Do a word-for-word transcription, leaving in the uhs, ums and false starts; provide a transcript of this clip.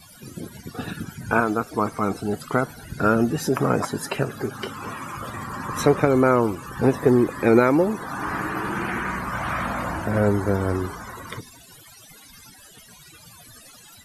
And that's my finds in its crab. And this is nice, it's Celtic. It's some kind of mound, and it's been enameled. And um,